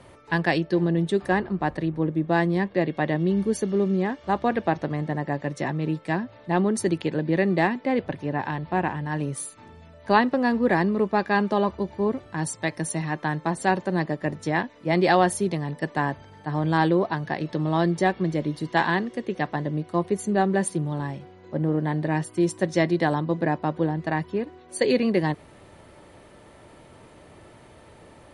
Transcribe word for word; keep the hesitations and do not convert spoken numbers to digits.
Angka itu menunjukkan empat ribu lebih banyak daripada minggu sebelumnya, lapor Departemen Tenaga Kerja Amerika, namun sedikit lebih rendah dari perkiraan para analis. Klaim pengangguran merupakan tolok ukur aspek kesehatan pasar tenaga kerja yang diawasi dengan ketat. Tahun lalu, angka itu melonjak menjadi jutaan ketika pandemi covid sembilan belas dimulai. Penurunan drastis terjadi dalam beberapa bulan terakhir, seiring dengan